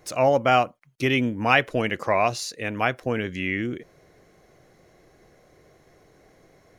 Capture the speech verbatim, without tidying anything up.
It's all about getting my point across and my point of view.